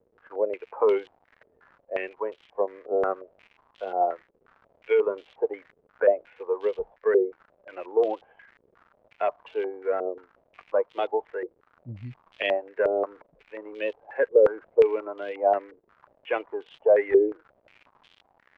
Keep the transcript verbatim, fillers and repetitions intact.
for winning the Pooh, and went from um, uh, Berlin City banks of the River Spree in a launch up to um, Lake Mugglesea. Mm-hmm. And um, then he met Hitler, who flew in in a um, Junkers J U